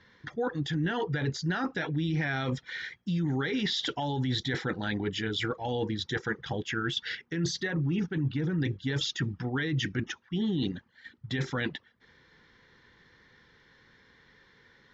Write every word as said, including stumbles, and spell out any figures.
important to note that it's not that we have erased all of these different languages or all of these different cultures. Instead, we've been given the gifts to bridge between different